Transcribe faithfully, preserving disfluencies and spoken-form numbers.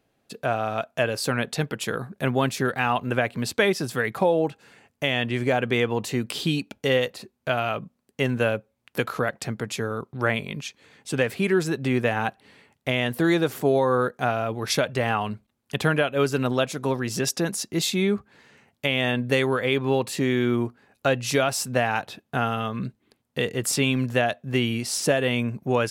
uh, at a certain temperature. And once you're out in the vacuum of space, it's very cold, and you've got to be able to keep it uh, in the, the correct temperature range. So they have heaters that do that, and three of the four uh, were shut down. It turned out it was an electrical resistance issue, and they were able to adjust that. Um, it, it seemed that the setting was